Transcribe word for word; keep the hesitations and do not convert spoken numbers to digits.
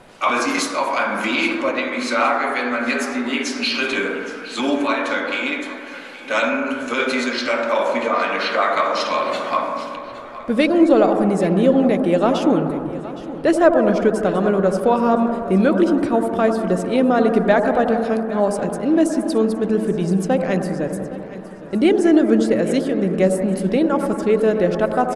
Aber sie ist auf einem Weg, bei dem ich sage, wenn man jetzt die nächsten Schritte so weitergeht, dann wird diese Stadt auch wieder eine starke Ausstrahlung haben. Bewegung soll auch in die Sanierung der Geraer Schulen bringen. Deshalb unterstützt der Ramelow das Vorhaben, den möglichen Kaufpreis für das ehemalige Bergarbeiterkrankenhaus als Investitionsmittel für diesen Zweck einzusetzen. In dem Sinne wünschte er sich und den Gästen, zu denen auch Vertreter der Stadtrats